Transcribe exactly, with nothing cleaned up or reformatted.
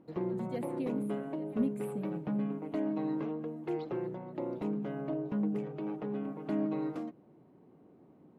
D J Skills mixing.